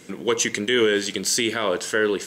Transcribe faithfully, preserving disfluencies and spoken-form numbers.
What you can do is you can see how it's fairly